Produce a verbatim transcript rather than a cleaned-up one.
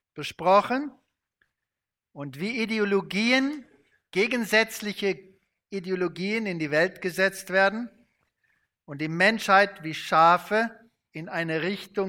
besprochen und wie Ideologien, gegensätzliche Ideologien in die Welt gesetzt werden und die Menschheit wie Schafe in eine Richtung